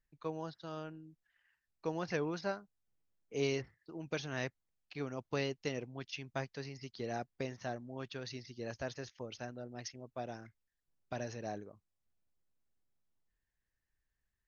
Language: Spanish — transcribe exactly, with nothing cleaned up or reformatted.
cómo son, cómo se usa, es un personaje que uno puede tener mucho impacto sin siquiera pensar mucho, sin siquiera estarse esforzando al máximo para, para hacer algo.